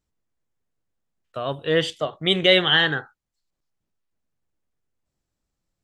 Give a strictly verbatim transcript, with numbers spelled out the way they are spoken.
طب قشطة، مين جاي معانا؟